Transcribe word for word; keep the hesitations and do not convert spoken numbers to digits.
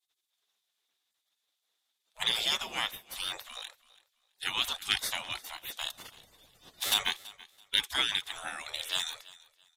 When you hear the word painful, it wasn't quite sure what to expect. Remember, I'd grown up in rural New Zealand.